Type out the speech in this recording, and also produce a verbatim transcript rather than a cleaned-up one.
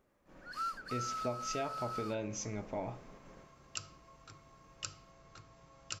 Is Floxia popular in Singapore?